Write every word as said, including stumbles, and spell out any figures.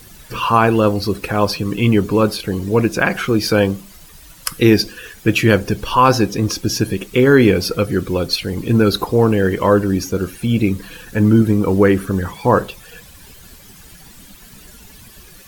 high levels of calcium in your bloodstream. What it's actually saying is that you have deposits in specific areas of your bloodstream, in those coronary arteries that are feeding and moving away from your heart.